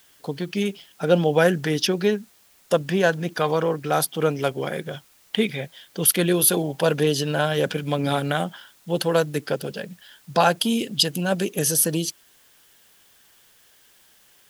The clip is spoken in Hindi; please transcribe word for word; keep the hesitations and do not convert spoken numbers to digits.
को क्योंकि अगर मोबाइल बेचोगे तब भी आदमी कवर और ग्लास तुरंत लगवाएगा, ठीक है? तो उसके लिए उसे ऊपर भेजना या फिर मँगाना, वो थोड़ा दिक्कत हो जाएगी। बाकी जितना भी एक्सेसरीज़